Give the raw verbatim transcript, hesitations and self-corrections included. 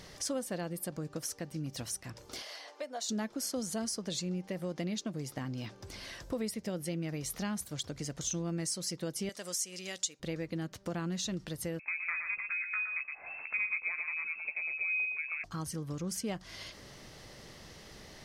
Со вас е Радица Бојковска-Димитровска. Веднаш накусо за содржините во денешново издание. Повестите од земјава и странство, што ги започнуваме со ситуацијата во Сирија, чиј пребегнат поранешен председател азил во Русија,